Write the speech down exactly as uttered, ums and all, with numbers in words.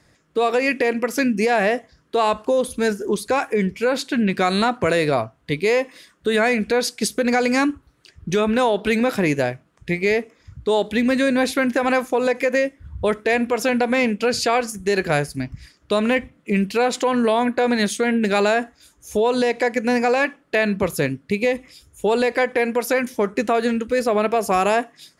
तो अगर ये टेन परसेंट दिया है तो आपको उसमें उसका इंटरेस्ट निकालना पड़ेगा, ठीक है। तो यहाँ इंटरेस्ट किस पे निकालेंगे हम, जो हमने ओपनिंग में ख़रीदा है, ठीक है। तो ओपनिंग में जो इन्वेस्टमेंट थे हमारे फोर लाख के थे और टेन परसेंट हमें इंटरेस्ट चार्ज दे रखा है इसमें, तो हमने interest on long term investment निकाला है। फोर लाख का कितना निकाला है, टेन परसेंट, ठीक है। फोर लाख का ten percent forty thousand rupees हमारे पास आ रहा है।